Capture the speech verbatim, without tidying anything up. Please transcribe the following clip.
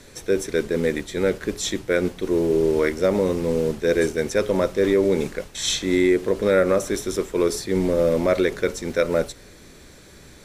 universitățile de medicină, cât și pentru examenul de rezidențiat o materie unică. Și propunerea noastră este să folosim marile cărți internaționale.